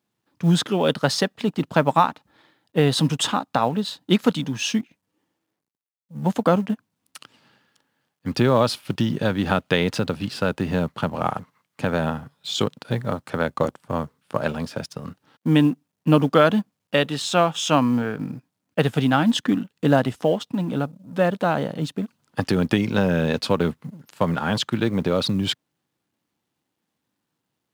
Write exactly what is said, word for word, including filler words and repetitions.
Du udskriver et receptpligtigt præparat, øh, som du tager dagligt. Ikke fordi du er syg. Hvorfor gør du det? Jamen, det er jo også fordi, at vi har data, der viser, at det her præparat kan være sundt, ikke? Og kan være godt for, for aldringshastigheden. Men når du gør det, er det så som... Øh, er det for din egen skyld, eller er det forskning, eller hvad er det, der er i spil? Ja, det er jo en del af... Jeg tror, det er for min egen skyld, ikke? Men det er også en nysgerrighed